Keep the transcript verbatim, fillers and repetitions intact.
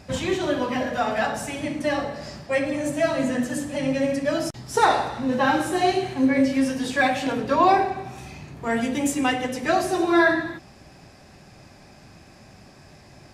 Usually we'll get the dog up, see him tail, wagging his tail, he's anticipating getting to go. So, in the down stay, I'm going to use a distraction of a door, where he thinks he might get to go somewhere.